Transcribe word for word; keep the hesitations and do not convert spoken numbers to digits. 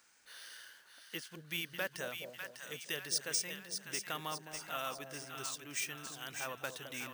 It would be better if they're discussing, they come up uh, with the, the solution and have a better deal